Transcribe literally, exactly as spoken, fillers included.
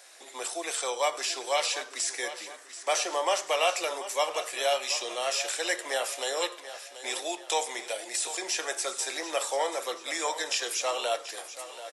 נתמכו לכאורה בשורה של פסקי דין. מה שממש בלט לנו כבר בקריאה הראשונה, שחלק מההפניות נראו טוב מדי, ניסוחים שמצלצלים נכון אבל בלי עוגן שאפשר לאתר.